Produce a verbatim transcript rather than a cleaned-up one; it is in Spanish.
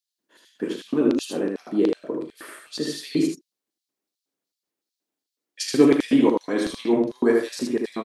Pero no me gusta ver la vieja porque es feliz. Es lo que te digo, por eso digo un veces sí que tengo